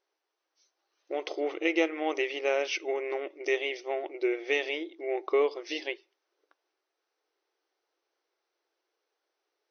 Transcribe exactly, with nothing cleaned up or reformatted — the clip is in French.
On trouve également des villages au nom dérivant de Véry ou encore Viry.